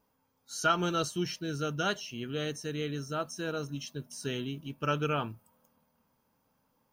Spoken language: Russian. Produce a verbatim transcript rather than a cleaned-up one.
Самой насущной задачей является реализация различных целей и программ.